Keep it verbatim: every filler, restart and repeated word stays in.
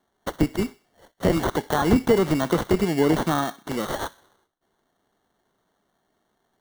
σπίτι, θέλεις το καλύτερο δυνατό σπίτι που μπορείς να πληρώσεις.